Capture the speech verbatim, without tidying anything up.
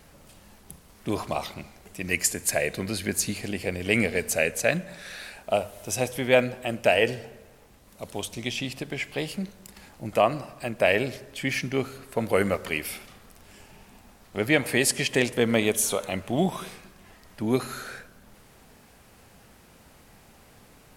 durchmachen, die nächste Zeit. Und es wird sicherlich eine längere Zeit sein. Das heißt, wir werden einen Teil Apostelgeschichte besprechen und dann einen Teil zwischendurch vom Römerbrief. Weil wir haben festgestellt, wenn man jetzt so ein Buch durch